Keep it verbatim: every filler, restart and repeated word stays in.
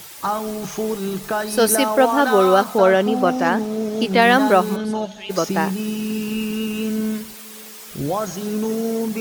শশীপ্ৰভা বৰুৱা সোঁৱৰণী বঁটা, সীতাৰাম ব্ৰহ্মচৌধুৰী বঁটা।